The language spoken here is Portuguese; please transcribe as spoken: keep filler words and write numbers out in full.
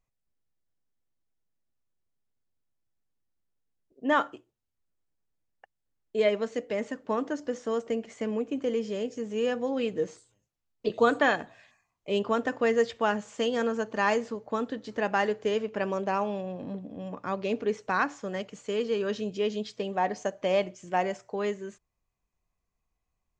Não, e e aí você pensa quantas pessoas têm que ser muito inteligentes e evoluídas. E quanta em quanta coisa, tipo, há cem anos atrás, o quanto de trabalho teve para mandar um um um alguém para o espaço, né, que seja, e hoje em dia a gente tem vários satélites, várias coisas.